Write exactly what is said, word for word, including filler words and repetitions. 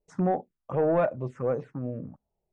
اسمه هو بص هو اسمه